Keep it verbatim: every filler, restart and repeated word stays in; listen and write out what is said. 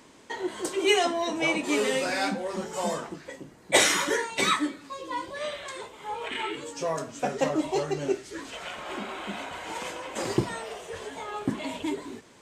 You don't want me to get it. That or the card. It's charged. It's going to charge for thirty minutes.